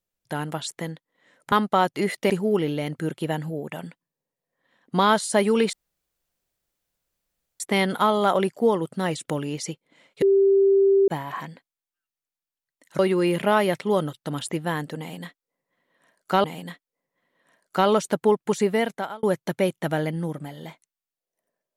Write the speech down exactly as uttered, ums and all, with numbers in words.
vasten, hampaat yhteen huulilleen pyrkivän huudon. Maassa julisteen alla oli kuollut naispoliisi, päähän. Rojui raajat luonnottomasti vääntyneinä. Kalneinä. Kallosta pulppusi verta aluetta peittävälle nurmelle.